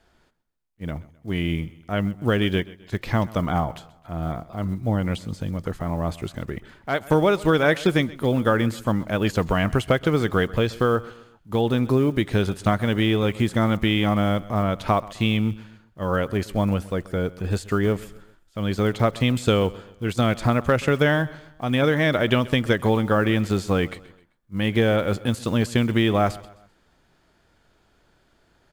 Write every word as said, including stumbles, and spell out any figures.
you know, we I'm ready to to count them out. Uh, I'm more interested in seeing what their final roster is going to be. I, for what it's worth, I actually think Golden Guardians, from at least a brand perspective, is a great place for Golden Glue, because it's not going to be like he's going to be on a on a top team, or at least one with like the, the history of some of these other top teams. So there's not a ton of pressure there. On the other hand, I don't think that Golden Guardians is like mega instantly assumed to be last